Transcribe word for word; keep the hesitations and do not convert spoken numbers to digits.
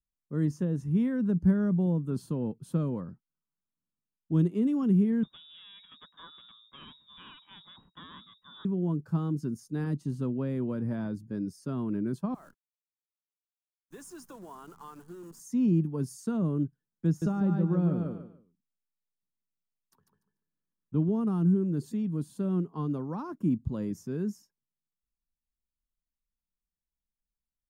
where he says, "Hear the parable of the sower." When anyone hears the evil one comes and snatches away what has been sown in his heart. This is the one on whom seed was sown beside, beside the road. road. The one on whom the seed was sown on the rocky places